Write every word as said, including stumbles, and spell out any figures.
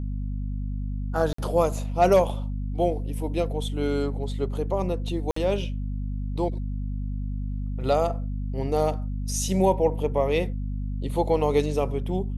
Ah, j'ai trop hâte. Alors, bon, il faut bien qu'on se le, qu'on se le prépare, notre petit voyage. Donc là, on a six mois pour le préparer. Il faut qu'on organise un peu tout.